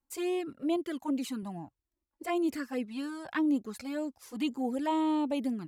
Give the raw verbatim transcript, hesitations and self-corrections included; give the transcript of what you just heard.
मोनसे mental condition दङ, जायनि थाखाय बियो आंनि गस्लायाव खुदै गहोलाबायदोंमोन।